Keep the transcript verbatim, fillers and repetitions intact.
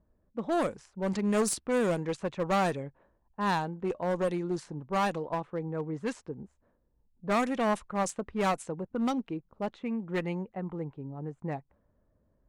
The horse, wanting no spur under such a rider, and the already loosened bridle offering no resistance, darted off across the piazza with the monkey clutching, grinning, and blinking on his neck.